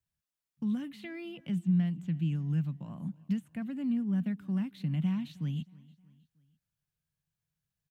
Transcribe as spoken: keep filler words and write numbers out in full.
Luxury is meant to be livable. Discover the new leather collection at Ashley.